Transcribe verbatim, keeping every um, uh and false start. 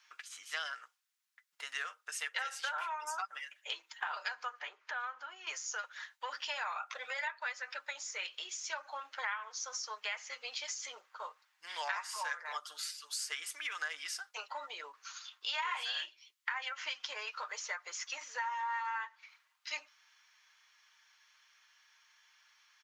precisando. Entendeu? Eu sempre tenho esse tipo de pensamento. Então, eu tô tentando isso. Porque, ó, a primeira coisa que eu pensei, e se eu comprar um Samsung S vinte e cinco? Nossa, agora? Quanto? Uns, uns seis mil, né? Isso? cinco mil. E pois aí, é. aí eu fiquei, comecei a pesquisar. Fiquei...